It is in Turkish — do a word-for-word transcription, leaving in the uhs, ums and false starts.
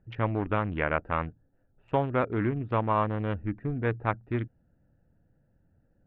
çamurdan yaratan, sonra ölüm zamanını hüküm ve takdir